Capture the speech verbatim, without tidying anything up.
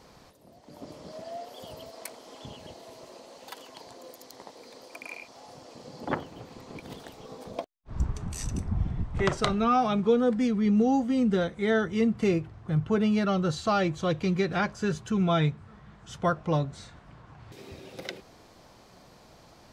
Okay, so now I'm going to be removing the air intake and putting it on the side so I can get access to my spark plugs.